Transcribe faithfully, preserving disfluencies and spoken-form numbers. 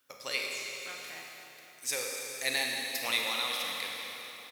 a place. Okay. So, and then twenty-one, I was drinking.